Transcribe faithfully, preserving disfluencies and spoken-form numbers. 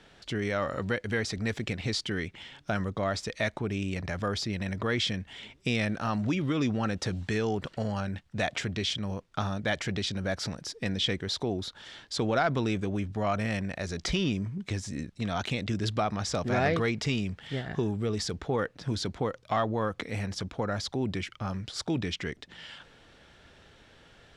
history, or a very significant history in regards to equity and diversity and integration. And um, we really wanted to build on that traditional, uh, that tradition of excellence in the Shaker schools. So what I believe that we've brought in as a team, because, you know, I can't do this by myself. Right. I have a great team yeah. who really support, who support our work and support our school, dis- um, school district.